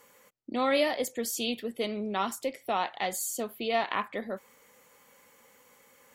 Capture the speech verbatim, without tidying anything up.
Noria is perceived within Gnostic thought as Sophia after her father.